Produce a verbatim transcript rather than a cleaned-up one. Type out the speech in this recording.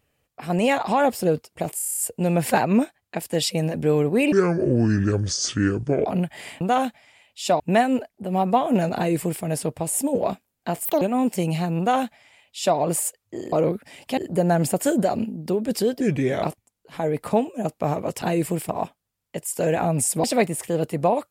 Han är, har absolut plats nummer fem efter sin bror William och Williams tre barn. Men de här barnen är ju fortfarande så pass små att skulle någonting hända Charles i den närmsta tiden, då betyder det att Harry kommer att behöva ta ju fortfarande ett större ansvar. Jag ska faktiskt skriva tillbaka